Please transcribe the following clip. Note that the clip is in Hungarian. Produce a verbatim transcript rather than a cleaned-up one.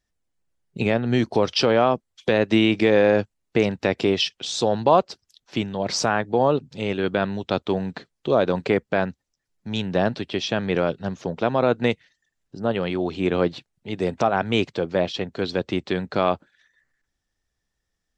Igen, műkorcsolya pedig péntek és szombat. Finnországból élőben mutatunk tulajdonképpen mindent, úgyhogy semmiről nem fogunk lemaradni. Ez nagyon jó hír, hogy idén talán még több versenyt közvetítünk a